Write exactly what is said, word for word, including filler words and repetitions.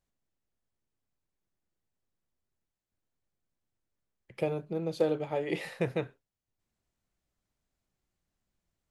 كانت منة شلبي حقيقي.